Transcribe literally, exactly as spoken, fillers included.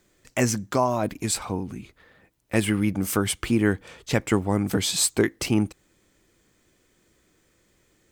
as God is holy, as we read in First Peter chapter one, verses thirteen.